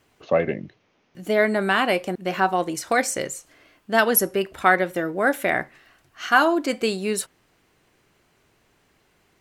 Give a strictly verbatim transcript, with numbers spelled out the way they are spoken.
fighting. They're nomadic and they have all these horses. That was a big part of their warfare. How did they use